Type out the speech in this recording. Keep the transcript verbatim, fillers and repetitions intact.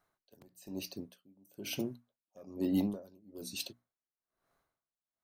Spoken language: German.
Damit Sie nicht im Trüben fischen, haben wir Ihnen eine Übersicht